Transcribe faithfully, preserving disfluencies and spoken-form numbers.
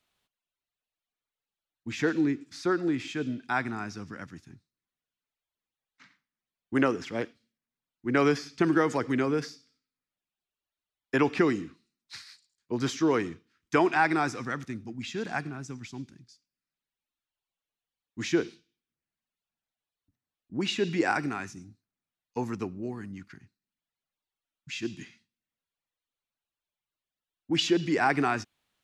We certainly, certainly shouldn't agonize over everything. We know this, right? We know this. Timber Grove, like we know this. It'll kill you. It'll destroy you. Don't agonize over everything, but we should agonize over some things. We should. We should be agonizing over the war in Ukraine. We should be. We should be agonizing